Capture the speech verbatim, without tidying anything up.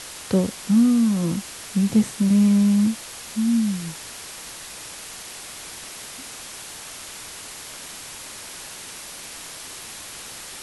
と、うん、いいですね。うん。